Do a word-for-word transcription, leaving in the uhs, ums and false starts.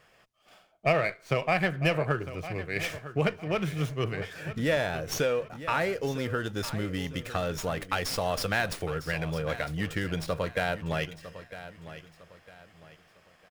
All right, so I have never heard of this movie. What what is this movie? Yeah, so I only heard of this movie because like I saw some ads for it randomly, like on YouTube and stuff like that, and like